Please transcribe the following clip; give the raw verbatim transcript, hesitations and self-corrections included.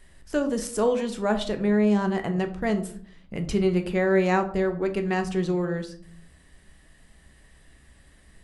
So the soldiers rushed at Mariana and the prince, intending to carry out their wicked master's orders.